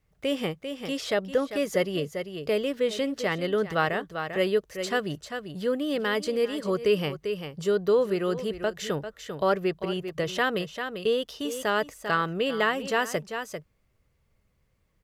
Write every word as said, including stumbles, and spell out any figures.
ते हैं कि शब्दों के जरिए टेलीविजन चैनलों द्वारा प्रयुक्त छवि यूनी-इमैजिनरी होते हैं जो दो विरोधी पक्षों और विपरीत दशा में एक ही साथ काम में लाए जा सकते